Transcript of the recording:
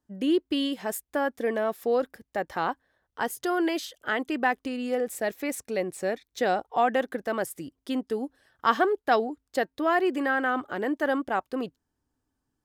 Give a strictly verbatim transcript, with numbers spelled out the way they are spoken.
D P हस्त तृण fork तथा अस्टोनिश् आण्टिबाक्टीरियल् सर्फेस् क्लेन्सर् च आर्डर् कृतम् अस्ति, किन्तु अहं तौ चत्वारि दिनानाम् अनन्तरं प्राप्तुम्।